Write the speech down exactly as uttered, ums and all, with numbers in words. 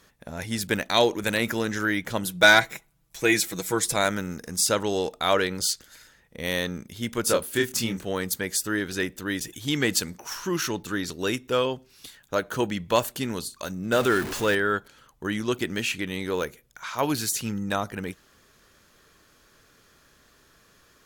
Uh, he's been out with an ankle injury, comes back, plays for the first time in, in several outings, and he puts up fifteen points, makes three of his eight threes. He made some crucial threes late, though. I thought Kobe Bufkin was another player where you look at Michigan and you go, like, how is this team not going to make